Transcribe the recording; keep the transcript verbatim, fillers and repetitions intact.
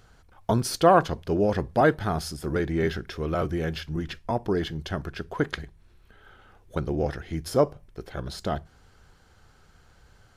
On startup, the water bypasses the radiator to allow the engine to reach operating temperature quickly. When the water heats up, the thermostat